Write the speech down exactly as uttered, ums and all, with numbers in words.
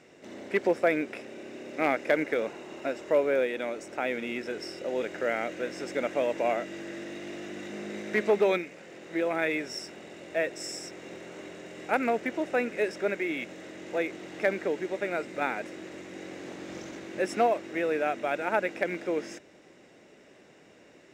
People think, oh, Kemco, that's probably, you know, it's Taiwanese, it's a load of crap, it's just going to fall apart. People don't realise it's, I don't know, people think it's going to be like Kemco, people think that's bad. It's not really that bad. I had a Kemco